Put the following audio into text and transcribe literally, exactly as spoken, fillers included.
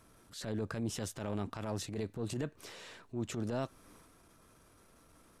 шайлоо комиссиясы тарабынан каралышы керек болчу деп учурда